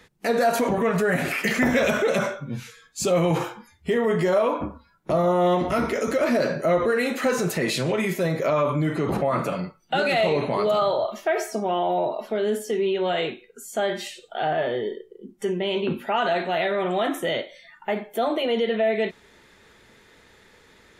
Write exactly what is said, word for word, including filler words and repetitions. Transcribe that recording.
And that's what we're going to drink. So here we go. Um, go, go ahead. Uh, Brittany, presentation. What do you think of Nuka Quantum? Okay, Nuka Quantum? Well, first of all, for this to be like such a demanding product, like everyone wants it, I don't think they did a very good